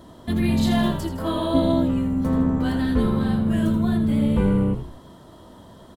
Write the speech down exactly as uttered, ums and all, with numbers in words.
I'd reach out to call you, but I know I will one day.